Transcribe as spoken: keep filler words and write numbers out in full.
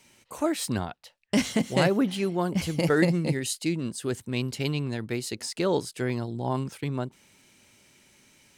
Of course not. Why would you want to burden your students with maintaining their basic skills during a long three-month